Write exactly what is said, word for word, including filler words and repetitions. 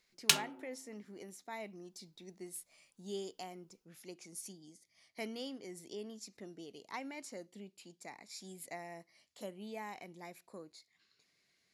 to one person who inspired me to do this year-end reflection series. Her name is Eni Chipembere. I met her through Twitter. She's a career and life coach.